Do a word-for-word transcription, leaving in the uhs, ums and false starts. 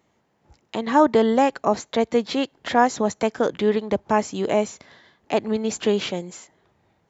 and how the lack of strategic trust was tackled during the past U S administrations